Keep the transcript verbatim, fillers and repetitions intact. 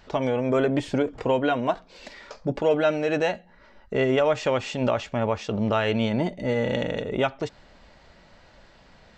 tutamıyorum. Böyle bir sürü problem var. Bu problemleri de e, yavaş yavaş şimdi aşmaya başladım daha yeni yeni. E, yaklaşık